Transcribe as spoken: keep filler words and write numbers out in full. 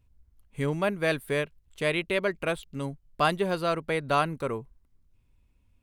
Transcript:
Human welfare charitable trust ਨੂੰ ਪੰਜ ਹਜ਼ਾਰ ਰੁਪਏ ਦਾਨ ਕਰੋ।